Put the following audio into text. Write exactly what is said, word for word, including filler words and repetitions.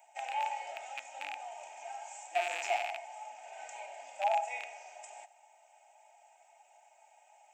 Number ten.